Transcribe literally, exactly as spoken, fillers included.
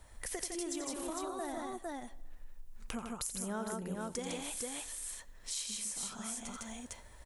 'cause it is your father. Perhaps in the agony of death, she sighed.